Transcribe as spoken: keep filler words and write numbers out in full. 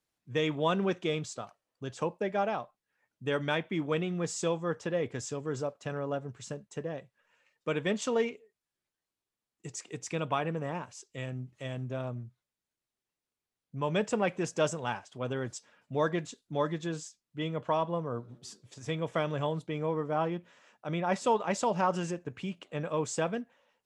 They won with GameStop. Let's hope they got out. There might be winning with silver today because silver is up ten or eleven percent today. But eventually it's it's going to bite him in the ass. And, and um, momentum like this doesn't last, whether it's mortgage mortgages being a problem or single family homes being overvalued. I mean, I sold I sold houses at the peak in oh seven.